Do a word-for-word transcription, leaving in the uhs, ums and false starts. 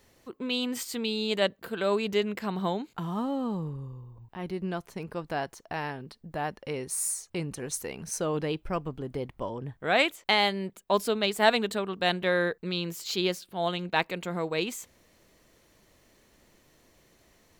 means to me that Chloe didn't come home. Oh, I did not think of that, and that is interesting. So they probably did bone. Right? And also Mace having the total bender means she is falling back into her ways.